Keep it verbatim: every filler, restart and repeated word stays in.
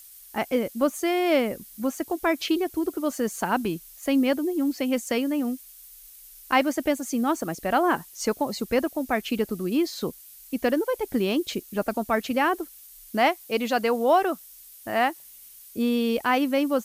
Eh eh, você você compartilha tudo que você sabe, sem medo nenhum, sem receio nenhum. Aí você pensa assim: "Nossa, mas espera lá, se eu co se o Pedro compartilha tudo isso, então ele não vai ter cliente, já está compartilhado, né, ele já deu o ouro", né. E aí vem vo